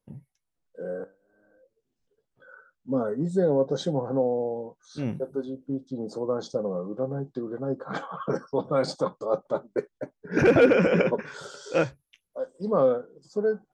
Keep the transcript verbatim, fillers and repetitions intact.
えー、まあ以前私もあの、うん、チャット ジーピーティー に相談したのが占いって売れないかな相談したことあったんで今それ